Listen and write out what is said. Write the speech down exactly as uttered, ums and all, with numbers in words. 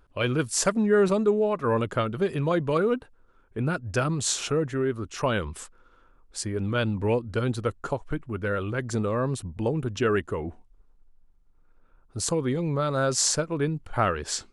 I lived seven years underwater on account of it in my boyhood, in that damn surgery of the Triumph, seeing men brought down to the cockpit with their legs and arms blown to Jericho. And so the young man has settled in Paris,